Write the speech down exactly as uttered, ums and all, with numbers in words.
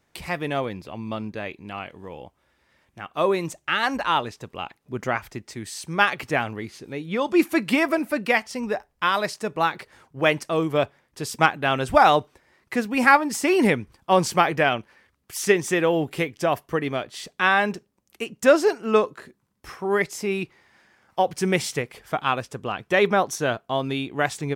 Kevin Owens on Monday Night Raw. Now, Owens and Aleister Black were drafted to SmackDown recently. You'll be forgiven for getting that Aleister Black went over to SmackDown as well, because we haven't seen him on SmackDown since it all kicked off pretty much. And it doesn't look pretty optimistic for Aleister Black. Dave Meltzer on the Wrestling